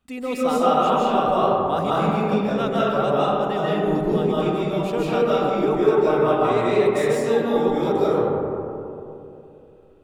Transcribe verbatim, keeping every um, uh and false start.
માહિતીનો સારાંશ માહિતીની કલ્પના કરવા અને મૂળભૂત માહિતીની કુશળતાથી ઉપયોગ કરવા માટે એક્સેલનો ઉપયોગ કરો.